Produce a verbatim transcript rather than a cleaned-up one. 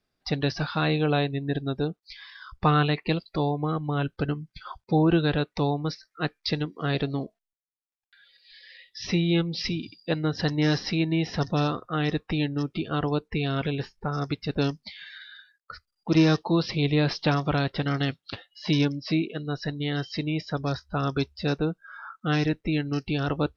അച്ഛൻ്റെ സഹായികളായി നിന്നിരുന്നത് പാലയ്ക്കൽ തോമാ മാൽപ്പനും പോരുകര തോമസ് അച്ഛനും ആയിരുന്നു. സി എം സി എന്ന സന്യാസിനി സഭ ആയിരത്തി എണ്ണൂറ്റി അറുപത്തി ആറിൽ സ്ഥാപിച്ചത് കുര്യാക്കോസ് ഏലിയാസ് ചാവറ അച്ഛനാണ്. സി എം സി എന്ന സന്യാസിനി സഭ സ്ഥാപിച്ചത് ആയിരത്തി എണ്ണൂറ്റി അറുപത്തി